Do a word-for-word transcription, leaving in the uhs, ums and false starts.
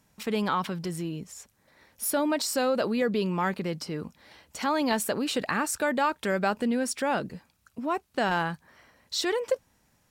profiting off of disease. So much so that we are being marketed to, telling us that we should ask our doctor about the newest drug. What the? Shouldn't the